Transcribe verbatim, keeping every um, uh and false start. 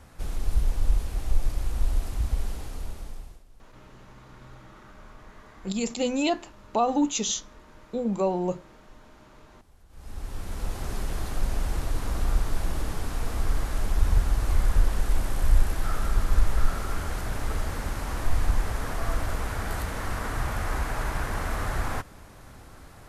Если нет, получишь угол.